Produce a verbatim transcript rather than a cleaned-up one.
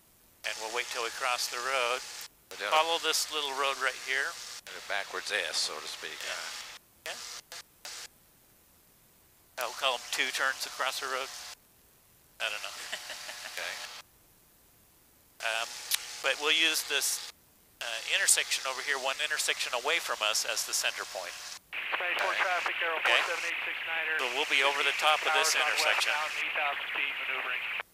And we'll wait till we cross the road. Follow this little road right here. A backwards S, so to speak. Yeah. Yeah. I'll call them two turns across the road. I don't know. Okay. Um, but we'll use this uh, intersection over here, one intersection away from us, as the center point. Right. For traffic, Aero four seven eight six niner. So we'll be over the top of this intersection. Maneuvering.